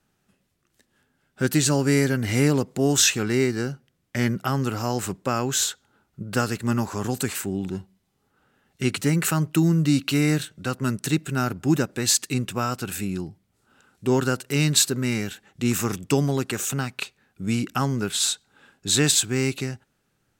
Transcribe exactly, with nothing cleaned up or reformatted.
Het is alweer een hele poos geleden en anderhalve paus dat ik me nog rottig voelde. Ik denk van toen die keer dat mijn trip naar Budapest in het water viel. Door dat eens te meer, die verdommelijke fnak, wie anders, zes weken